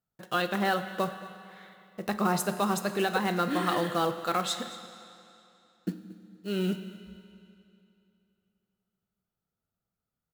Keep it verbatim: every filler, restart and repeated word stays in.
aika helppo. Että kahdesta pahasta kyllä vähemmän paha on kalkkaros. mm.